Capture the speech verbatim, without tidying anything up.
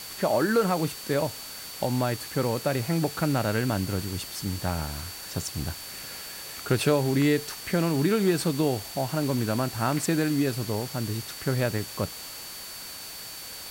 투표 얼른 하고 싶대요. 엄마의 투표로 딸이 행복한 나라를 만들어주고 싶습니다. 하셨습니다. 그렇죠. 우리의 투표는 우리를 위해서도 하는 겁니다만 다음 세대를 위해서도 반드시 투표해야 될 것.